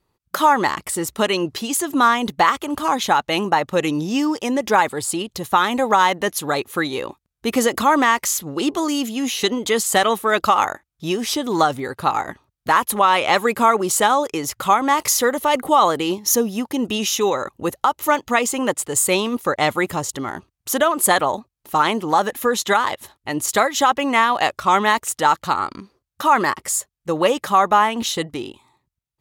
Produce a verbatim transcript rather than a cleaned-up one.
CarMax is putting peace of mind back in car shopping by putting you in the driver's seat to find a ride that's right for you. Because at CarMax, we believe you shouldn't just settle for a car. You should love your car. That's why every car we sell is CarMax certified quality, so you can be sure with upfront pricing that's the same for every customer. So don't settle. Find love at first drive and start shopping now at CarMax dot com. CarMax, the way car buying should be.